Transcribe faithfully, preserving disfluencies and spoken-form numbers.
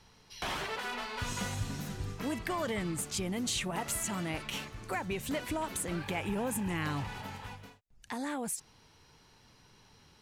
With Gordon's Gin and Schweppes Tonic. Grab your flip-flops and get yours now. Allow us...